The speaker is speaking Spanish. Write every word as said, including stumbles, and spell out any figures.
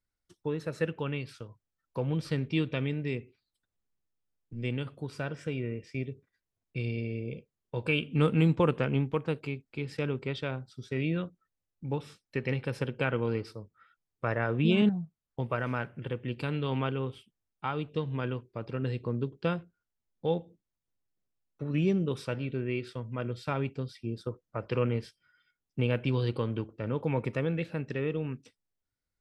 podés hacer con eso, como un sentido también de, de no excusarse y de decir, eh, ok, no, no importa, no importa qué qué sea lo que haya sucedido, vos te tenés que hacer cargo de eso, para bien Claro. o para mal, replicando malos hábitos, malos patrones de conducta, o pudiendo salir de esos malos hábitos y esos patrones negativos de conducta, ¿no? Como que también deja entrever un,